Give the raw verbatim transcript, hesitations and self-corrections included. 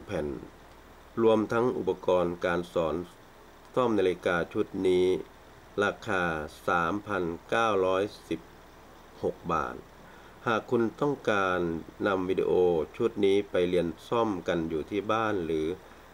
แผ่นรวมทั้งอุปกรณ์การสอนซ่อมนาฬิกาชุดนี้ราคา สามพันเก้าร้อยสิบหก บาทหากคุณต้องการนำวิดีโอชุดนี้ไปเรียนซ่อมกันอยู่ที่บ้านหรือ